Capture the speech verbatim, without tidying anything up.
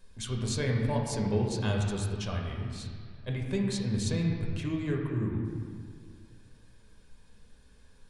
with the same thought symbols as does the Chinese, and he thinks in the same peculiar groove.